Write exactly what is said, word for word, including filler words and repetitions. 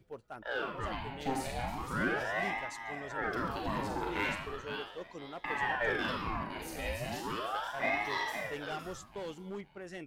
importante. Vamos a tener las ligas con los entrenadores, pero sobre todo con una persona para que tengamos todos muy presentes